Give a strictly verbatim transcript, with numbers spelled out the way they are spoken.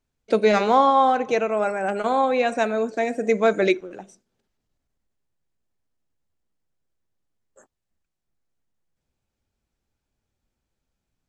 Estúpido amor, quiero robarme a la novia, o sea, me gustan ese tipo de películas.